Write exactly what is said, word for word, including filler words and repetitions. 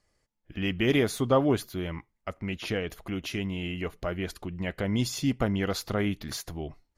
Либерия с удовольствием отмечает включение ее в повестку дня Комиссии по миростроительству.